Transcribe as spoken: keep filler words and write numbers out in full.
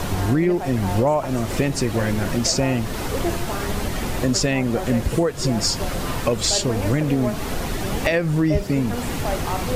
real and raw and authentic right now, and saying and saying the importance of surrendering everything